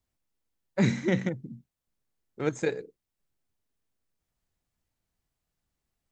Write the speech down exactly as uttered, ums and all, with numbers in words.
Você,